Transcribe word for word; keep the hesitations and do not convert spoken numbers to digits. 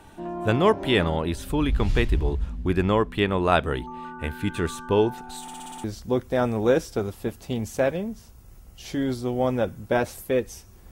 The Nord piano is fully compatible with the Nord piano library and features both. Just look down the list of the fifteen settings, choose the one that best fits